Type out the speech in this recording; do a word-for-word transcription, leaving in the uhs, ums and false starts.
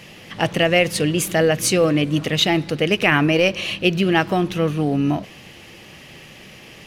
attraverso l'installazione di trecento telecamere e di una control room.